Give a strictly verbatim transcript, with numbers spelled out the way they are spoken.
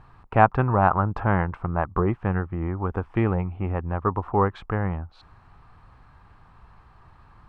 Captain Rattlin turned from that brief interview with a feeling he had never before experienced.